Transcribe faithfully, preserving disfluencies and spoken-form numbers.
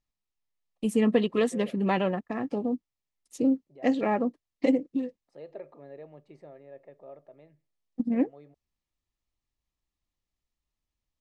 Hicieron películas y le filmaron acá todo. Sí, Ya. es raro. O sea, yo te recomendaría muchísimo venir acá a Ecuador también. Es Ujú. muy, muy